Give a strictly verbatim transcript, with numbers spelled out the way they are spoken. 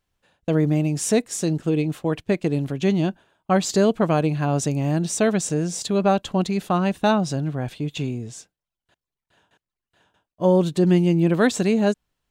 The remaining six, including Fort Pickett in Virginia, are still providing housing and services to about twenty-five thousand refugees. Old Dominion University has